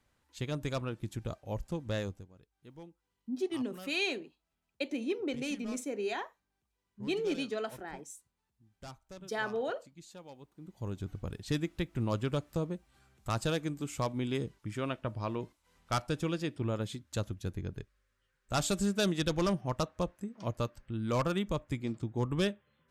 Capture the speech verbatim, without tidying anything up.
সেখান থেকে আপনার কিছুটা অর্থ ব্যয় হতে পারে। এবং jiɗi no feewi ete yimɓe leydi Nigeria ginniri jollof rice ডাক্তারের চিকিৎসা বাবদ কিন্তু খরচ হতে পারে, সেই দিকটা একটু নজর রাখতে হবে। তাছাড়া কিন্তু সব মিলিয়ে ভীষণ একটা ভালো কাটতে চলেছে তুলা রাশির জাতক জাতিকাদের। তার সাথে সাথে আমি যেটা বললাম হঠাৎ প্রাপ্তি অর্থাৎ লটারি প্রাপ্তি কিন্তু ঘটবে